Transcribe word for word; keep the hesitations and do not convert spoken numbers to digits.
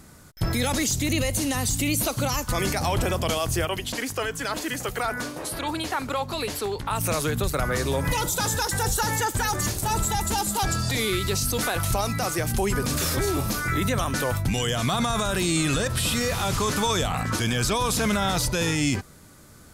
Ty robíš štyri veci na štyristo krát? Maminka, a odtiaľ táto relácia robí štyristo veci na štyristo krát. Strúhni tam brokolicu. A zrazu je to zdravé jedlo. Toč, toč, toč, toč, toč, toč, toč, toč, toč, toč, toč. Ty ideš super. Fantázia v pohybe. Ide vám to. Moja mama varí lepšie ako tvoja. Dnes o osemnástej